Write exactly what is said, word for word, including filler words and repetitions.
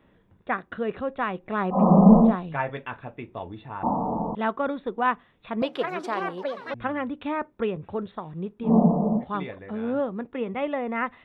จากเคยเข้าใจกลายเป็นเข้าใจกลายเป็นอคติต่อวิชาแล้วก็รู้สึกว่าฉันไม่เก่งวิชานี้ทั้งๆที่แค่เปลี่ยนคนสอนนิดเดียวความเออมันเปลี่ยนได้เลยนะ